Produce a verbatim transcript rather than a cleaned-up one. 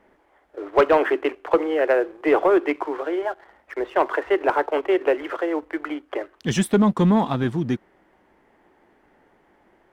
Voyant que j'étais le premier à la redécouvrir, je me suis empressé de la raconter et de la livrer au public. Et justement, comment avez-vous découvert